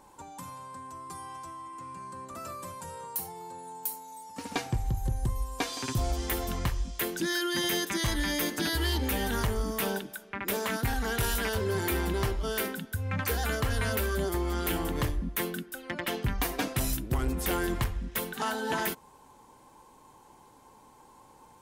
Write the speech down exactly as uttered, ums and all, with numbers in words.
One time, I like